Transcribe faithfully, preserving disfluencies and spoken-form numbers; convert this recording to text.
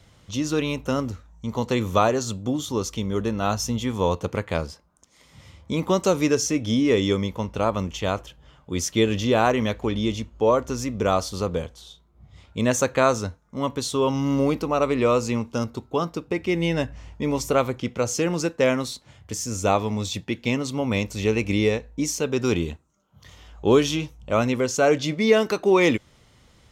Desorientando, encontrei várias bússolas que me ordenassem de volta para casa. E enquanto a vida seguia e eu me encontrava no teatro, o isqueiro diário me acolhia de portas e braços abertos. E nessa casa, uma pessoa muito maravilhosa e um tanto quanto pequenina me mostrava que, para sermos eternos, precisávamos de pequenos momentos de alegria e sabedoria. Hoje é o aniversário de Bianca Coelho.